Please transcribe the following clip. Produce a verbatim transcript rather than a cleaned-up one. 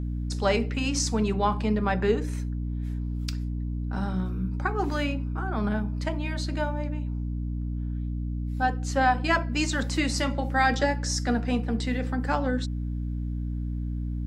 display piece when you walk into my booth. Um, probably, I don't know, ten years ago maybe. But uh, yep, these are two simple projects. Gonna paint them two different colors.